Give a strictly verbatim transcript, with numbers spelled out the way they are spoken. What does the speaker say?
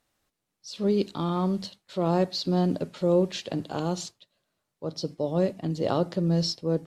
Three armed tribesmen approached and asked what the boy and the alchemist were